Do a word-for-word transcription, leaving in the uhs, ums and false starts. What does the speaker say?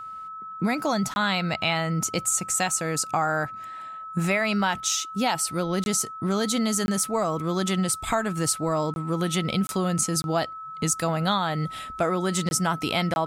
Wrinkle in Time and its successors are very much, yes, religious. Religion is in this world. Religion is part of this world. Religion influences what is going on, but religion is not the end all